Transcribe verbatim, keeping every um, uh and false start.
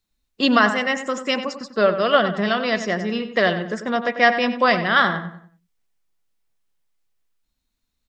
Y más en estos tiempos, pues peor dolor. Entonces en la universidad sí literalmente es que no te queda tiempo de nada.